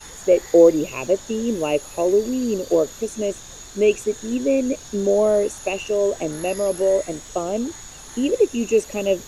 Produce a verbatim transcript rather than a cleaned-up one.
that already have a theme like Halloween or Christmas makes it even more special and memorable and fun, even if you just kind of